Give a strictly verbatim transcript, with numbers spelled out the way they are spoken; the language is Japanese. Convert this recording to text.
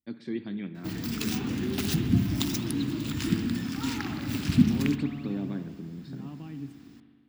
役所違反にはならない。もうちょっとやばいなと思いましたね。やばいです。